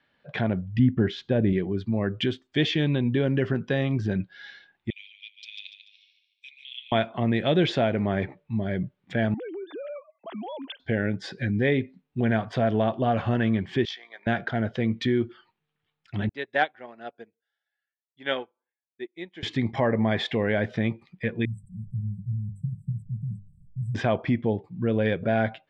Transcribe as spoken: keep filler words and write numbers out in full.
kind of deeper study. It was more just fishing and doing different things. And you know, my, on the other side of my my family, parents, and they went outside a lot, lot of hunting and fishing and that kind of thing too. And I did that growing up. And you know, the interesting part of my story, I think, at least, is how people relay it back,